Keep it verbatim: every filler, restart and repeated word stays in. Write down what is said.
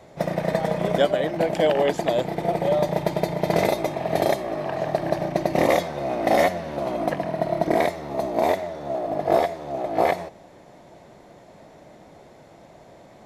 Ja, banen den kan over i snad.